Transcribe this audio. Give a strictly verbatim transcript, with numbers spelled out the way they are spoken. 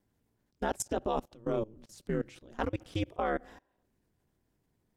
not step off the road spiritually? How do we keep our